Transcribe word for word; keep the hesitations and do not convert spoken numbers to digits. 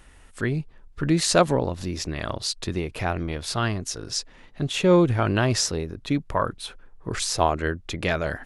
Free produced several of these nails to the Academy of Sciences and showed how nicely the two parts were soldered together.